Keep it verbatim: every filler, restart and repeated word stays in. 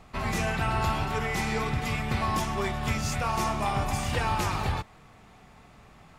Ένα αγρίο κύμα που εκεί στα βαθιά